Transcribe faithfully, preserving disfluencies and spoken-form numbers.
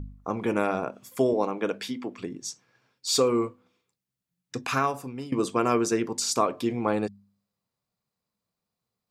I'm going to fall and I'm going to people please. So the power for me was when I was able to start giving my inner